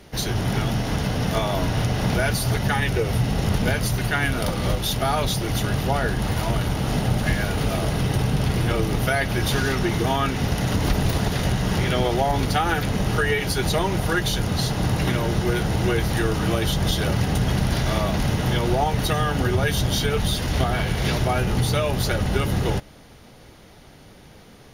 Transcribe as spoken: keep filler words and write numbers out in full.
You know, um, that's the kind of that's the kind of, of spouse that's required. You know, and, and uh, you know, the fact that you're going to be gone, you know, a long time creates its own frictions. You know, with with your relationship. Uh, you know, long-term relationships by you know by themselves have difficult